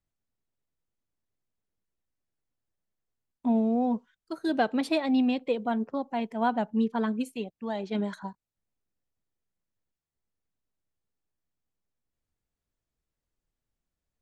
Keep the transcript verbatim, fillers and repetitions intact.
โอ้ก็คือแบบไม่ใช่อนิเมะเตะบอลทั่วไปแต่ว่าแบบมีพลังพิเศษด้วยใช่ไหมคะ